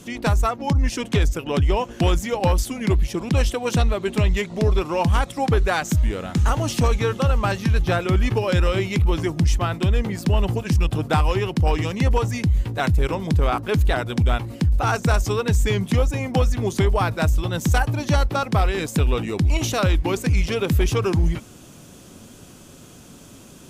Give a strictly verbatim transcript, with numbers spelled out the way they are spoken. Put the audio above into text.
تصور میشد که استقلالیا بازی آسونی رو پیش رو داشته باشن و بتونن یک برد راحت رو به دست بیارن، اما شاگردان مجید جلالی با ارائه یک بازی هوشمندانه میزبان خودشون رو تا دقایق پایانی بازی در تهران متوقف کرده بودن و از دست دادن سه امتیاز این بازی مساوی با از دست دادن صدر جدول برای استقلالیا بود. این شرایط باعث ایجاد فشار روحی